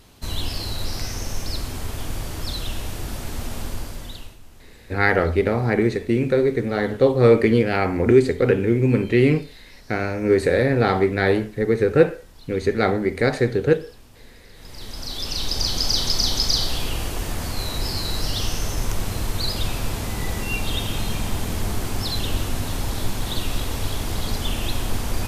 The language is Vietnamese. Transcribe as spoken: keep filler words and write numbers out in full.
Hai rồi khi đó hai đứa sẽ tiến tới cái tương lai tốt hơn, kiểu như là mỗi đứa sẽ có định hướng của mình riêng. À, người sẽ làm việc này theo cái sở thích, người sẽ làm cái việc khác theo sở thích.